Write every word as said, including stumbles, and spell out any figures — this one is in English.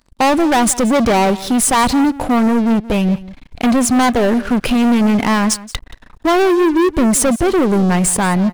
All the rest of the day he sat in a corner weeping, and his mother, who came in and asked, "Why are you weeping so bitterly, my son?"